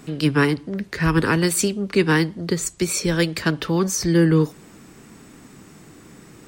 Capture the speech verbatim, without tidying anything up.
Gemeinden kamen alle sieben Gemeinden des bisherigen Kantons Le Loiret